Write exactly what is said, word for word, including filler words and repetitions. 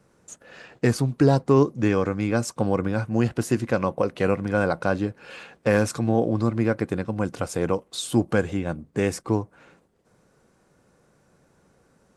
Es un plato de hormigas, como hormigas muy específicas, no cualquier hormiga de la calle. Es como una hormiga que tiene como el trasero súper gigantesco.